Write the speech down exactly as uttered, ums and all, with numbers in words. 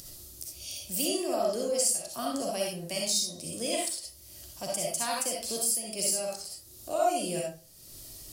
Wie nur Louis hat angeheuert Menschen die Licht, hat der Tate plötzlich gesagt, oh ja,